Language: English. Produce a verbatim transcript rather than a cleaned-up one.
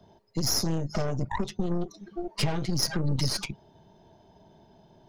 is served by the Quitman County School District.